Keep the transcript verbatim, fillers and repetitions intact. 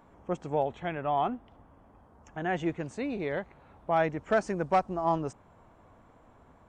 First of all, turn it on, and as you can see here, by depressing the button on the